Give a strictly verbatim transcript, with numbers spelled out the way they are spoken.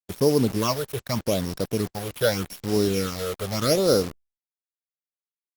нарисованы главы этих компаний, которые получают свой гонорар